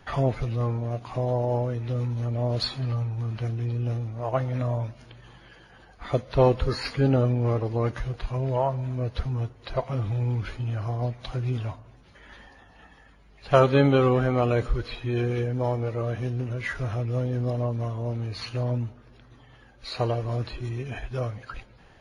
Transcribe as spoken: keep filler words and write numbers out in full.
خافضا وقائدا وناصرا ودليلا وعينا حتى تسكنا أرضك طوعا وتمتعه فيها طويلا. تقدیم به روح ملکوتی امام راحل و شهدای بنا مقام اسلام صلواتی اهدا می‌کنیم.